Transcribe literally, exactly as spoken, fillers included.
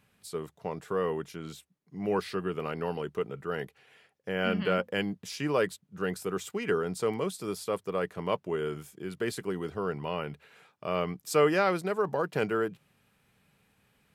of Cointreau, which is more sugar than I normally put in a drink. And mm-hmm. uh, and she likes drinks that are sweeter. And so most of the stuff that I come up with is basically with her in mind. Um, so, yeah, I was never a bartender. It,